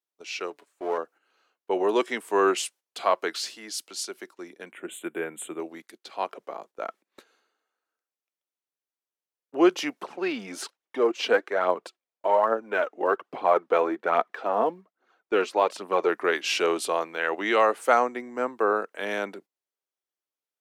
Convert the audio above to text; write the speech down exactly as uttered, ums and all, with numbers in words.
the show before, but we're looking for topics he's specifically interested in so that we could talk about that. Would you please go check out our network, podbelly dot com. There's lots of other great shows on there. We are a founding member, and